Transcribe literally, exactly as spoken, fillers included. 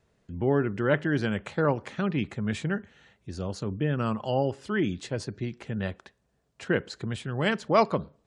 board of directors and a Carroll County commissioner. He's also been on all three Chesapeake Connect trips. Commissioner Wantz, welcome.